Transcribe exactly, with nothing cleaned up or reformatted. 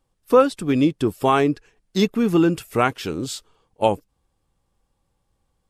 First, we need to find equivalent fractions of